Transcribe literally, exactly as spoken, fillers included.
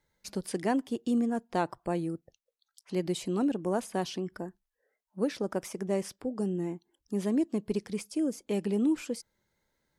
что цыганки именно так поют. Следующий номер была Сашенька. Вышла, как всегда, испуганная, незаметно перекрестилась и, оглянувшись,